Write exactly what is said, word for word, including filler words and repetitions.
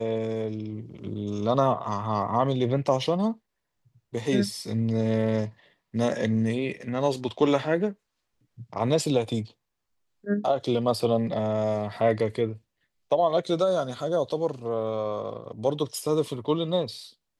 آه، اللي انا ه- هعمل ايفنت عشانها، مم. بحيث ان ان ان ايه ان انا اظبط كل حاجه على الناس اللي هتيجي. مم. اكل مثلا، آه حاجه كده. طبعا الاكل ده يعني حاجه يعتبر آه برضو بتستهدف لكل الناس.